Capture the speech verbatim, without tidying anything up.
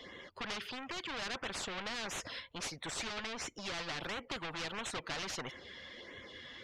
Con el fin de ayudar a personas, instituciones y a la red de gobiernos locales en